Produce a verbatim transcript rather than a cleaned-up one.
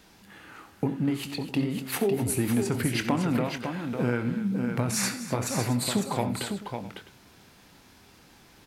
und nicht die vor uns liegen. Das ist ja viel spannender, ähm, was, was auf uns zukommt.